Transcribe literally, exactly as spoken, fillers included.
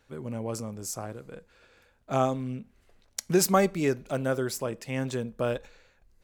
when I wasn't on this side of it. Um, this might be a, another slight tangent, but